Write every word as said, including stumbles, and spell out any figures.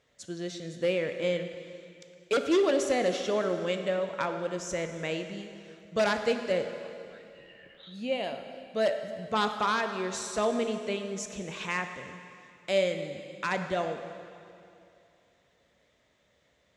positions there. And if he would have said a shorter window, I would have said maybe. But I think that, yeah, but by five years, so many things can happen. And I don't